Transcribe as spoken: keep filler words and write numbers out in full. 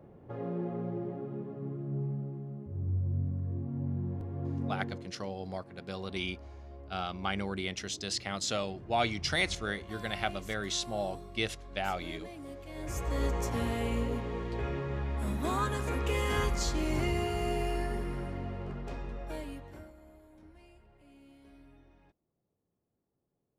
Lack of control, marketability, uh, minority interest discount. So while you transfer it, you're going to have a very small gift value.